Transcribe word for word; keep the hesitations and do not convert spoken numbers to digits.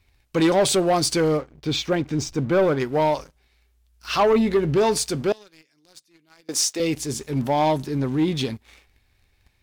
but he also wants to, to strengthen stability. Well, how are you going to build stability unless the United States is involved in the region?